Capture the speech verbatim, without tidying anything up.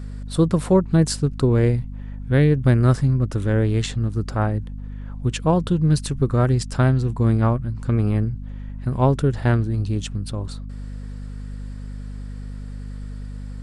So the fortnight slipped away, varied by nothing but the variation of the tide, which altered Mister Peggotty's times of going out and coming in, and altered Ham's engagements also.